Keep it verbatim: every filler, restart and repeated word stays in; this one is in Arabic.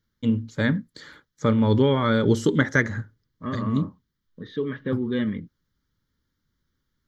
فاهم؟ فالموضوع والسوق محتاجها. اه فاهمني؟ اه، السوق محتاجه جامد.